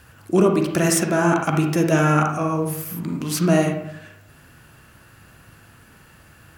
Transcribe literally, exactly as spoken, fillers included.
urobiť pre seba, aby teda sme